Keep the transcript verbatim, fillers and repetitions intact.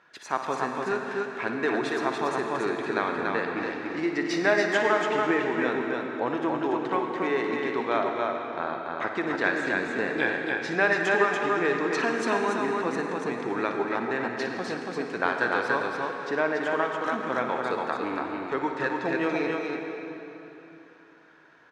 십사 퍼센트, 반대 오십사 퍼센트 이렇게 나왔는데 이게 이제 지난해 초랑 비교해 보면 어느 정도 트럼프의 인기도가 아, 바뀌는지 알 수 있는데 네, 네. 지난해 초랑 비교해도 찬성은 일 퍼센트 포인트 올라고 반대는 칠 퍼센트 포인트 낮아져서 지난해 초랑 큰 변화가 없었다. 음. 결국 대통령이